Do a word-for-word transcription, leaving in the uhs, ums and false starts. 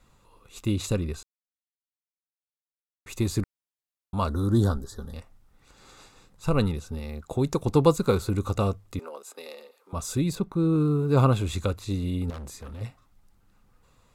否定したりです。否定する。まあ、ルール違反ですよね。さらにですね、こういった言葉遣いをする方っていうのはですね、まあ、推測で話をしがちなんですよね。